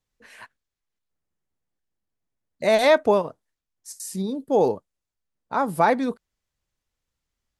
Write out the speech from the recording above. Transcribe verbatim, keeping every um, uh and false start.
É, pô. Sim, pô. A vibe do